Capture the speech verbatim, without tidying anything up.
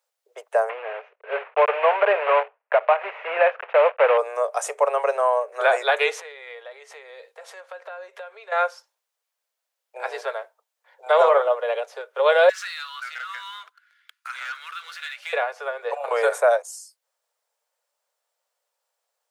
Vitaminas. Por nombre no. Capaz y sí la he escuchado, pero no, así por nombre no. no la, la que dice, la que dice, te hacen falta vitaminas. Mm. Así suena. No, no me acuerdo el nombre de la canción. Pero bueno, ese o si no, el amor de música ligera, ese también de. Uy, esa es.